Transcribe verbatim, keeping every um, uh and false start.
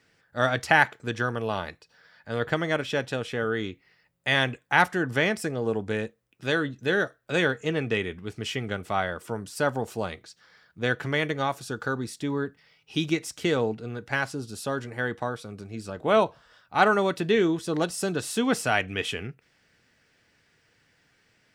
or attack the German lines. And they're coming out of Châtel Chery. And after advancing a little bit, they're they're they are inundated with machine gun fire from several flanks. Their commanding officer, Kirby Stewart, he gets killed, and it passes to Sergeant Harry Parsons, and he's like, well, I don't know what to do, so let's send a suicide mission.